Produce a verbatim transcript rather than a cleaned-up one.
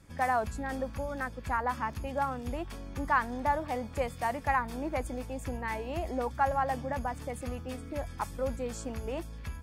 ఇక్కడ వచ్చినందుకు నాకు చాలా హ్యాపీగా ఉంది. ఇంకా అందరూ హెల్ప్ చేస్తారు. ఇక్కడ అన్ని ఫెసిలిటీస్ ఉన్నాయి. లోకల్ వాళ్ళకు కూడా బస్ ఫెసిలిటీస్ అప్రూవ్ చేసింది.